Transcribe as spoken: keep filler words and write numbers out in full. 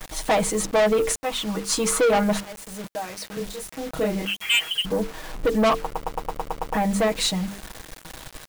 faces bear the expression which you see on the faces of those who have just concluded but not transaction.